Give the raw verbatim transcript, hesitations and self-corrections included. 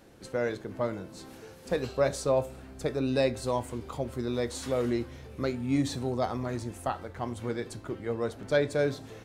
It's various components. Take the breasts off, take the legs off and confit the legs slowly. Make use of all that amazing fat that comes with it to cook your roast potatoes.